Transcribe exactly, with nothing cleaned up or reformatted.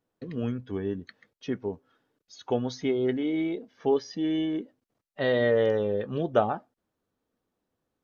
muito ele. Tipo, s- como se ele fosse é, mudar